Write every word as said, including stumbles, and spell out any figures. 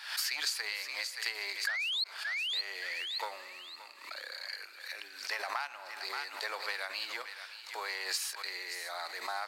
Circe en este caso eh, con eh, el, de la mano de, de los veranillos, pues eh, además